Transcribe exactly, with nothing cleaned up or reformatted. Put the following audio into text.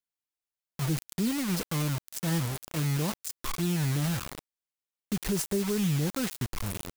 The humans on Thanos are not supreme now, because they were never supreme.